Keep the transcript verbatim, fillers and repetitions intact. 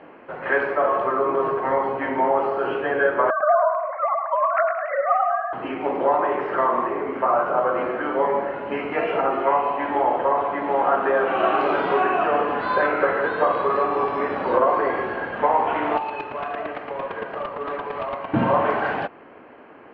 Christoph Columbus pense du Mond Stelle bei. Die Umbromix kommt ebenfalls, aber die Führung geht jetzt an France Dumont. France Dumont an der führenden Position. Dahinter Christoph Columbus mit Umbromix. France Dumont.